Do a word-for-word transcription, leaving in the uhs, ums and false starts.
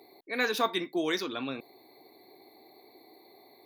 ก็น่าจะชอบกินกูที่สุดแล้วมึง